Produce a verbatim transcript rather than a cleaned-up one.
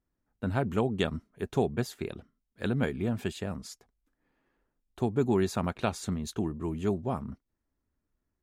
Den här bloggen är Tobbes fel, eller möjligen förtjänst. Tobbe går i samma klass som min storbror Johan.